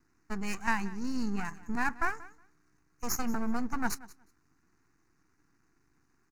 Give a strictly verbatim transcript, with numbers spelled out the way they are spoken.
de allí a Napa es el monumento más